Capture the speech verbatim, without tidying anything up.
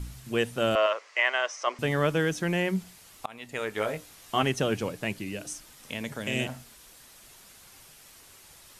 with uh, Anna something or other is her name. Anya Taylor-Joy. Anya Taylor-Joy. Thank you. Yes. Anna Karenina.